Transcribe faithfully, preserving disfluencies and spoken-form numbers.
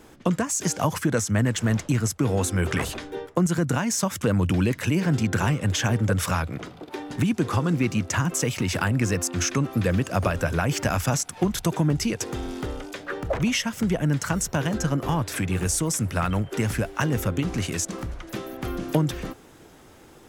Und das ist auch für das Management Ihres Büros möglich. Unsere drei Softwaremodule klären die drei entscheidenden Fragen. Wie bekommen wir die tatsächlich eingesetzten Stunden der Mitarbeiter leichter erfasst und dokumentiert? Wie schaffen wir einen transparenteren Ort für die Ressourcenplanung, der für alle verbindlich ist? Und